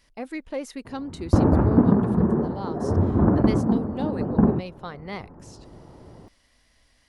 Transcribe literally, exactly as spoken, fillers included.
Every place we come to seems more wonderful than the last, and there's no knowing what we may find next.